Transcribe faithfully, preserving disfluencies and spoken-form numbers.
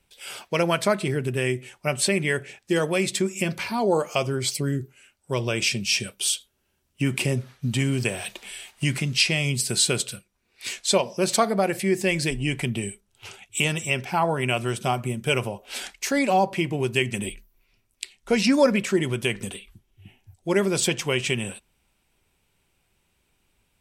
What I want to talk to you here today, what I'm saying here, there are ways to empower others through relationships. You can do that. You can change the system. So let's talk about a few things that you can do in empowering others, not being pitiful. Treat all people with dignity, because you want to be treated with dignity, whatever the situation is.